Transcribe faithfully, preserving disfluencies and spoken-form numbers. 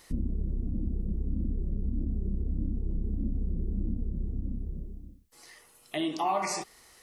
And in August